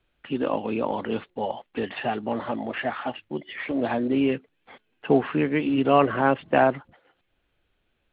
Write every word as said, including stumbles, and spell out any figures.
پیر آقای عارف با بلسلمان هم مشخص بود. نشون دهنده توفیق ایران هست در